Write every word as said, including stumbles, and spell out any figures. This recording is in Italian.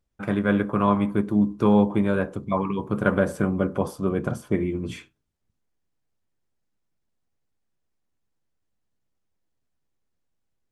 anche a livello economico e tutto, quindi ho detto, cavolo, potrebbe essere un bel posto dove trasferirmici.